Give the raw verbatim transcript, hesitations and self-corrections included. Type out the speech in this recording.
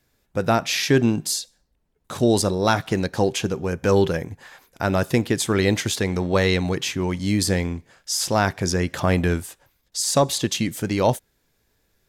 but that shouldn't cause a lack in the culture that we're building. And I think it's really interesting the way in which you're using Slack as a kind of substitute for the office.